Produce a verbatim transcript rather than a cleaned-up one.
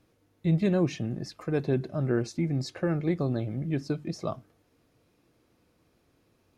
Indian Ocean is credited under Stevens' current legal name, Yusuf Islam.